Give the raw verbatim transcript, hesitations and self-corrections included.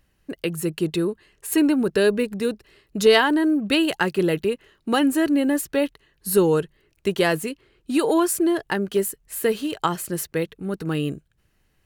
Executive سٕنٛدِ مُطٲبِق دِیُت جیانن بیٚیہِ اکہِ لٹہِ منظر نِنس پٮ۪ٹھ زور تِکیازِ یہِ اوس نہٕ امہِ کِس صحیح آسنس پٮ۪ٹھ مطمعین۔